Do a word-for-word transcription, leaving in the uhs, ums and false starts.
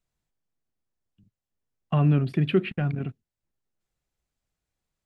Anlıyorum. Seni çok iyi anlıyorum.